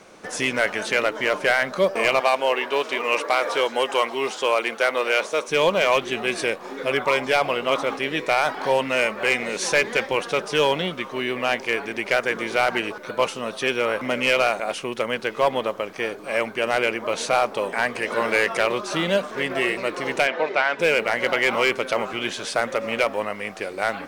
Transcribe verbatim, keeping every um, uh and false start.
che c'era qui a fianco, e eravamo ridotti in uno spazio molto angusto all'interno della stazione. Oggi invece riprendiamo le nostre attività con ben sette postazioni, di cui una anche dedicata ai disabili che possono accedere in maniera assolutamente comoda perché è un pianale ribassato anche con le carrozzine, quindi un'attività importante anche perché noi facciamo più di sessantamila abbonamenti all'anno.